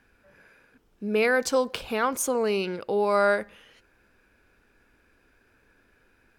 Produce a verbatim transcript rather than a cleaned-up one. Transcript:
marital counseling or